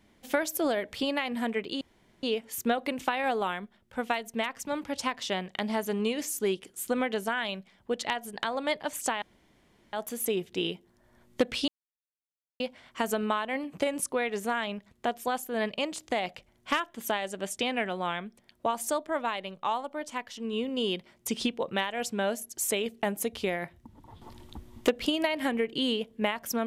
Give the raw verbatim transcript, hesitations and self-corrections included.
First Alert P nine hundred E Smoke and Fire Alarm provides maximum protection and has a new, sleek, slimmer design which adds an element of style to safety. The P has a modern, thin square design that's less than an inch thick, half the size of a standard alarm, while still providing all the protection you need to keep what matters most safe and secure. The P nine hundred E Maximum